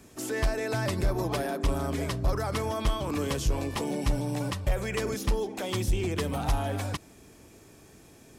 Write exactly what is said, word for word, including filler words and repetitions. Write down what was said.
Say I like get by a grammy. Or I me one man no your shonko. Every day we smoke, can you see it in my eyes?